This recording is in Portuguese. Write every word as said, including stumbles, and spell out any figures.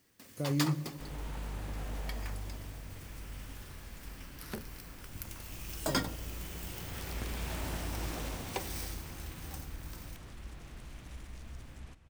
Caiu.